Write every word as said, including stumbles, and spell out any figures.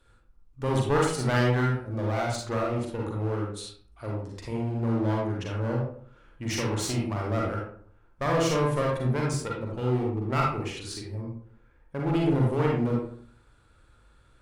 Those bursts of anger and the last dryly spoken words, I will detain you no longer, General. You shall receive my letter. Balashov felt convinced that Napoleon would not wish to see him, and would even avoid him.